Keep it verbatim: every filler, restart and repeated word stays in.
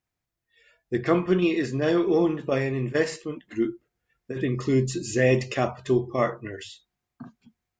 The company is now owned by an investment group that includes Z Capital Partners.